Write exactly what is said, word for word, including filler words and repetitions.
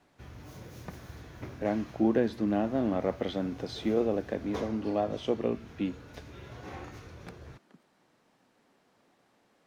Gran cura és donada en la representació de la camisa ondulada sobre el pit.